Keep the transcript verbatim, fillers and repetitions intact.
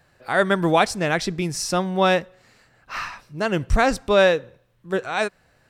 I remember watching that, actually being somewhat, not impressed, but I,